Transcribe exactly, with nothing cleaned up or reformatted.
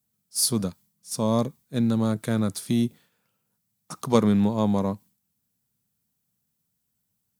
سدى، صار إنما كانت في أكبر من مؤامرة